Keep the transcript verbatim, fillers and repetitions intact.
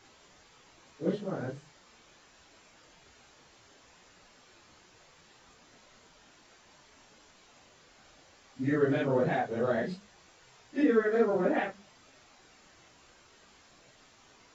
Which was? You remember what happened, right? Do you remember what happened?